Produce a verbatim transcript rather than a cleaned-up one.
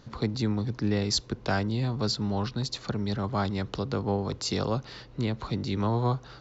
необходимых для испытания возможность формирования плодового тела, необходимого